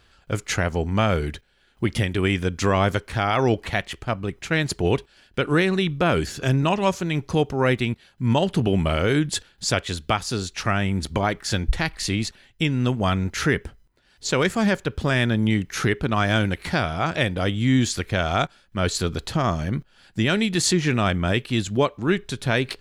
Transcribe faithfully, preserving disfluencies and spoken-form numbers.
of travel mode. We tend to either drive a car or catch public transport, but rarely both, and not often incorporating multiple modes, such as buses, trains, bikes and taxis, in the one trip. So if I have to plan a new trip and I own a car, and I use the car most of the time, the only decision I make is what route to take